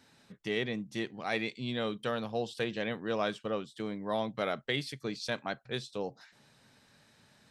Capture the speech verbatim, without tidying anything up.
did and did I didn't, you know, during the whole stage, I didn't realize what I was doing wrong, but I basically sent my pistol